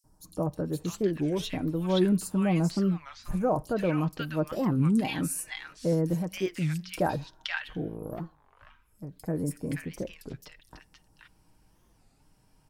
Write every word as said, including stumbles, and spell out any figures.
startade för tjugo år sedan, då var det ju inte så många som pratade om att det var ett ämne. Det hette I G A R på Karolinska institutet.